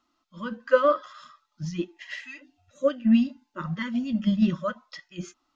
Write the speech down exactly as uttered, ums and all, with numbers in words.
Records et fut produit par David Lee Roth et